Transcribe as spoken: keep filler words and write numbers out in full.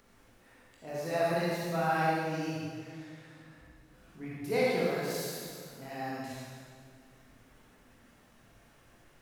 as evidenced by the ridiculous and